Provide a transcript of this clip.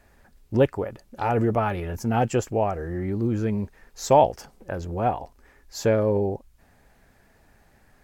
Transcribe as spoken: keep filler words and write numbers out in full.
liquid out of your body. And it's not just water. You're losing salt as well. So